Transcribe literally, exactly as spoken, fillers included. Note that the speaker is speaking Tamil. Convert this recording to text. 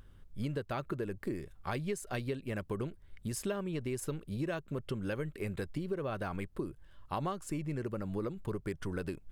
இந்த தாக்குதலுக்கு ஐஎஸ்ஐஎல் எனப்படும் இஸ்லாமிய தேசம் ஈராக் மற்றும் லெவன்ட் என்ற தீவிரவாத அமைப்பு அமாக் செய்தி நிறுவனம் மூலம் பொறுப்பேற்றுள்ளது.